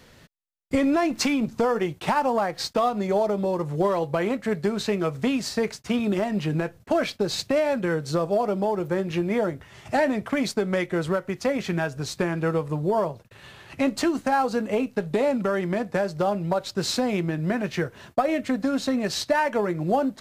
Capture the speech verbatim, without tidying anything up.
In nineteen thirty, Cadillac stunned the automotive world by introducing a V sixteen engine that pushed the standards of automotive engineering and increased the maker's reputation as the standard of the world. In two thousand eight, the Danbury Mint has done much the same in miniature by introducing a staggering one